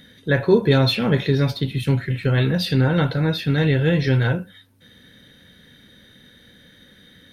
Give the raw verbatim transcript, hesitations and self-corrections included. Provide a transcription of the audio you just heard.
La coopération avec les institutions culturelles nationales, internationales et régionales